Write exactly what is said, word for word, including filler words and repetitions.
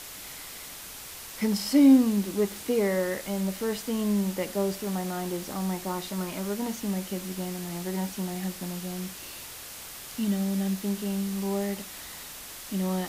consumed with fear, and the first thing that goes through my mind is, oh my gosh, am I ever going to see my kids again? Am I ever going to see my husband again? You know, and I'm thinking, Lord, you know what,